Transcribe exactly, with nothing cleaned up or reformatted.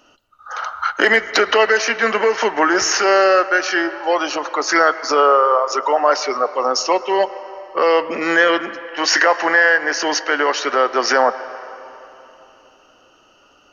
Еми, той беше един добър футболист, беше водещ в класирането за, за голмайстор на първенството. До сега поне не са успели още да, да вземат